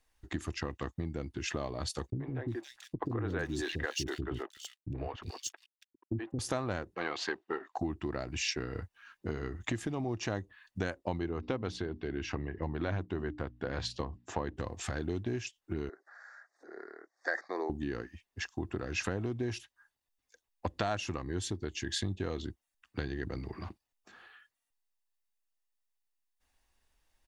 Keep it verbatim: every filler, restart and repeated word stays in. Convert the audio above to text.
kifacsartak mindent, és lealáztak mindenkit, akkor ez egy és kettő között mozgott. Aztán lehet nagyon szép kulturális kifinomultság, de amiről te beszéltél, és ami, ami lehetővé tette ezt a fajta fejlődést, technológiai és kulturális fejlődést, a társadalmi összetettség szintje az itt lényegében nulla.